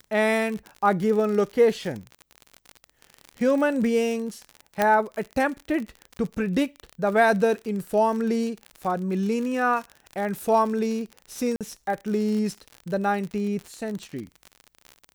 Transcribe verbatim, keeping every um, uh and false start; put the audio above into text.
and a given location. Human beings have attempted to predict the weather informally for millennia and formally since at least the nineteenth century.